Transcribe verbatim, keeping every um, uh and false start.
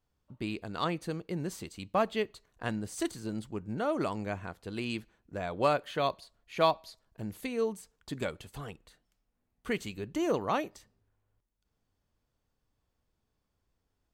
be an item in the city budget, and the citizens would no longer have to leave their workshops, shops, and fields to go to fight. Pretty good deal, right?